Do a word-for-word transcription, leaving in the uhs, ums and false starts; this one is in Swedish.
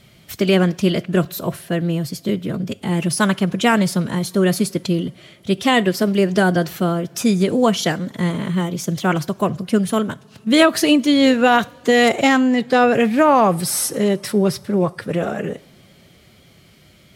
efterlevande till ett brottsoffer med oss i studion. Det är Rosanna Campogiani som är stora syster till Ricardo som blev dödad för tio år sedan eh, här i centrala Stockholm på Kungsholmen. Vi har också intervjuat eh, en av R A Vs eh, två språkrör.